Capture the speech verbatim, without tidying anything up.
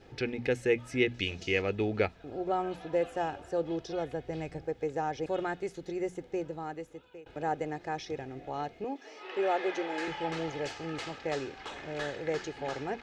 učenika sekcije Pinkijeva duga. Uglavnom su deca se odlučila za te nekakve pejzaže. Formati su trideset pet dvadeset pet, rade na kaširanom platnu, prilagođeno njihovom uzrastu, nismo hteli veći format.